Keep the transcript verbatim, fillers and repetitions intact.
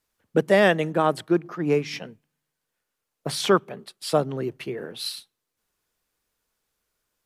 But then, in God's good creation, a serpent suddenly appears.